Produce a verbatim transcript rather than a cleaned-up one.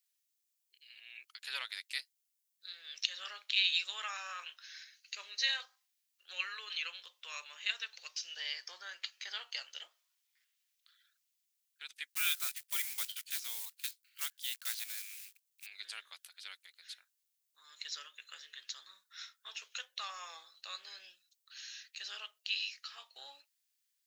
음, 계절학기 몇 개? 음, 계절학기 이거랑 경제학, 원론 이런 것도 아마 해야 될 것 같은데 너는 게- 계절학기 안 들어? 그래도 빗불 난 빗불이면 만족해서 계절학기까지는 음, 괜찮을 것 응. 같아. 계절학기는 괜찮아. 아, 계절학기까진 괜찮아? 아, 좋겠다. 나는 계절학기 하고